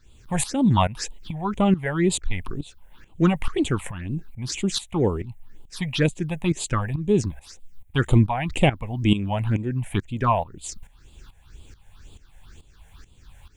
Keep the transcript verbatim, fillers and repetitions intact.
For some months, he worked on various papers when a printer friend, Mister Story, suggested that they start in business, their combined capital being one hundred fifty dollars.